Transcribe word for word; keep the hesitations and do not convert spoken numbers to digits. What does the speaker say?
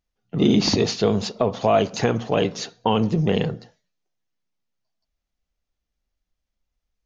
These systems apply templates on demand.